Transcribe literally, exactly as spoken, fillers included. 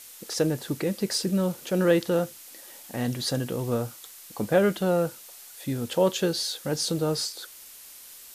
extend it to GameText signal generator, and we send it over a comparator, few torches, redstone dust,